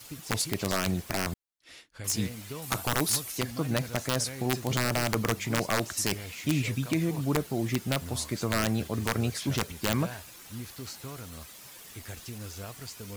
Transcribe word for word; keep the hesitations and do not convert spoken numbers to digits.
poskytování právní. A Chorus v těchto dnech také spolu pořádá dobročinnou aukci, jejíž výtěžek bude použit na poskytování odborných služeb těm,